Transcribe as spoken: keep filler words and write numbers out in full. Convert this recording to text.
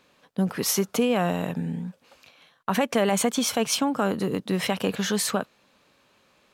Donc, c'était... Euh, en fait, la satisfaction de, de faire quelque chose soit